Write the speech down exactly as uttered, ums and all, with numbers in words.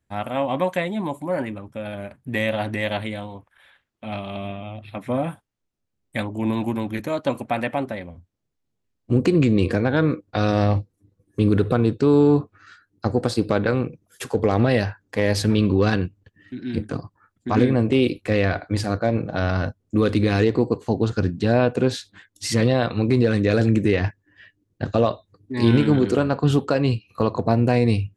Harau. Abang kayaknya mau kemana nih bang? Ke daerah-daerah yang eh, apa? Yang gunung-gunung gitu atau ke pantai-pantai bang? Mungkin gini, karena kan eh, minggu depan itu aku pasti Padang cukup lama ya, kayak semingguan Mm-mm. gitu. Paling Mm-mm. nanti kayak misalkan eh, dua tiga hari aku fokus kerja, terus sisanya mungkin jalan-jalan gitu ya. Nah kalau ini kebetulan Hmm. aku suka nih kalau ke pantai nih.